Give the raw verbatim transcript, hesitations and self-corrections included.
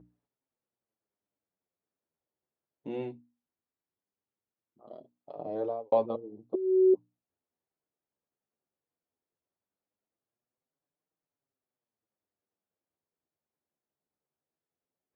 إمم. هيلعب آه دوري الأبطال.